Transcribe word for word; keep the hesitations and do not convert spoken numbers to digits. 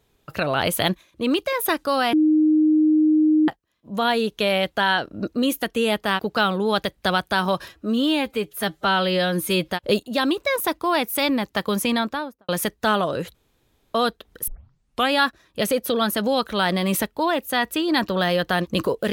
vuokralaisen. Niin miten sä koet vaikeeta, mistä tietää, kuka on luotettava taho, mietit sä paljon sitä ja miten sä koet sen, että kun siinä on taustalla se taloyhtiö, oot paja ja sit sulla on se vuokralainen, niin sä koet sä, että siinä tulee jotain niin kuin